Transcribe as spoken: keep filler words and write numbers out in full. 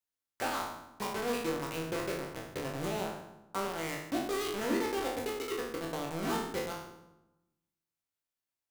が、まあ、多いような印象を受けるんですけれども、あのね、本当に飲み方がお手すぎるっていうのがマジでなく